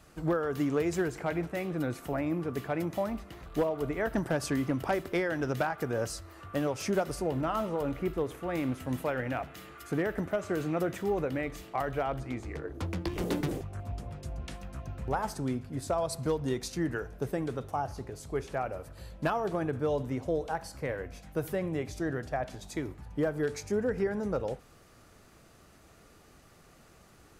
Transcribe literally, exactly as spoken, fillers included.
Where the laser is cutting things and there's flames at the cutting point, well, with the air compressor you can pipe air into the back of this and it'll shoot out this little nozzle and keep those flames from flaring up. So the air compressor is another tool that makes our jobs easier. Last week you saw us build the extruder, the thing that the plastic is squished out of. Now we're going to build the whole X carriage, the thing the extruder attaches to. You have your extruder here in the middle.